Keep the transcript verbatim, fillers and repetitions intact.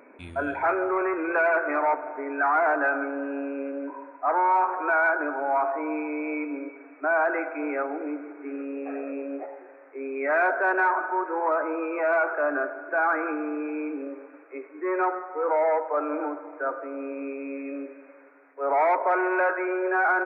الحمد لله رب العالمين الرحمن الرحيم مالك يوم الدين إياك نعبد وإياك نستعين اهدنا الصراط المستقيم صراط الذين أنعمت